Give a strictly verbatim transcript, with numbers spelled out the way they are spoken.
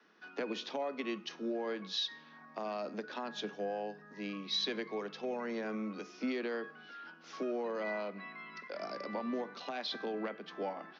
that was targeted towards uh, the concert hall, the civic auditorium, the theater, for uh, a more classical repertoire.